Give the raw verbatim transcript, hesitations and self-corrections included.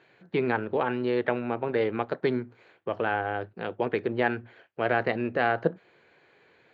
chuyên ngành của anh như trong, a, vấn đề marketing hoặc là, ờ, quản trị kinh doanh. Ngoài ra thì anh ta thích